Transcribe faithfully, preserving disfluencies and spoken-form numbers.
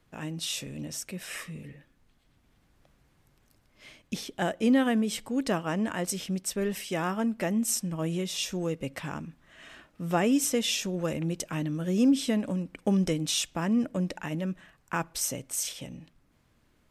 Ein schönes Gefühl. Ich erinnere mich gut daran, als ich mit zwölf Jahren ganz neue Schuhe bekam. Weiße Schuhe mit einem Riemchen und um den Spann und einem Absätzchen.